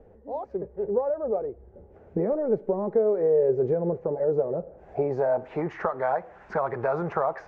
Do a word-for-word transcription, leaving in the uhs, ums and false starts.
Awesome. You brought everybody. The owner of this Bronco is a gentleman from Arizona. He's a huge truck guy. He's got like a dozen trucks.